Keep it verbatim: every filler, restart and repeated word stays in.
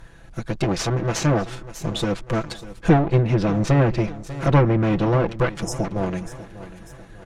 I could do with something myself, observed Pratt, who, in his anxiety, had only made a light breakfast that morning.